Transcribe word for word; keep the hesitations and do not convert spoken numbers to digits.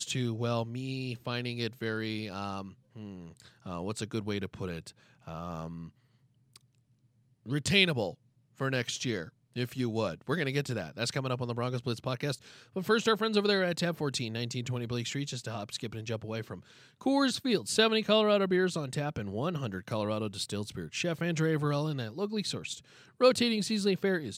to, well, me finding it very, um, hmm, uh, what's a good way to put it? Um, retainable for next year, if you would. We're going to get to that. That's coming up on the Broncos Blitz podcast. But first, our friends over there at Tab fourteen, nineteen twenty Blake Street, just a hop, skip, and jump away from Coors Field. seventy Colorado beers on tap and one hundred Colorado distilled spirits. Chef Andre Varela and that locally sourced rotating seasoning fare is